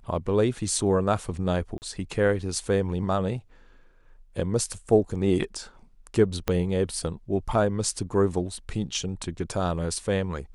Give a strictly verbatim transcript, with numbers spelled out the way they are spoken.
I believe he saw enough of Naples. He carried his family money, and Mister Falconet, Gibbs being absent, will pay Mister Greville's pension to Gaetano's family.